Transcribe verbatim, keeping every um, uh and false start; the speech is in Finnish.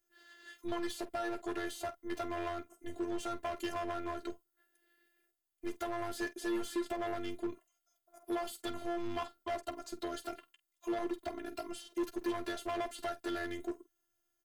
monissa päiväkodeissa, mitä me ollaan niin kuin useampaakin havainnoitu, niin tavallaan se, se ei ole sillä tavalla niin kuin lasten homma, välttämättä se toisten lohduttaminen tämmöisessä itkutilanteessa, vaan lapset ajattelee niin kuin